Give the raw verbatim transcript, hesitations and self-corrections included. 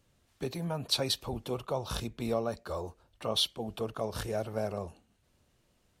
Be 'di mantais powdwr golchi biolegol dros bowdwr golchi arferol?